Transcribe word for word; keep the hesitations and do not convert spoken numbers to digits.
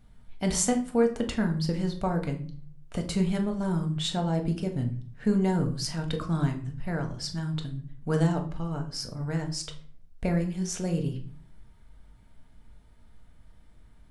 and set forth the terms of his bargain, that to him alone shall I be given, who knows how to climb the perilous mountain without pause or rest, bearing his lady.